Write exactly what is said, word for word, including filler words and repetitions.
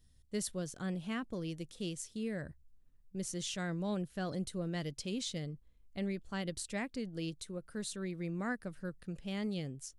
This was unhappily the case here. Missus Charmon fell into a meditation and replied abstractedly to a cursory remark of her companion's.